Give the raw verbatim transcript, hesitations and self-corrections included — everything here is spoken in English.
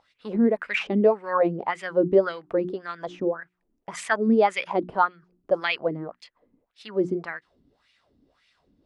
He heard a crescendo roaring as of a billow breaking on the shore. As suddenly as it had come, the light went out. He was in dark.